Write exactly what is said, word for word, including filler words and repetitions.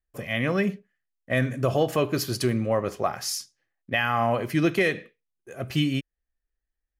annually. And the whole focus was doing more with less. Now, if you look at a P E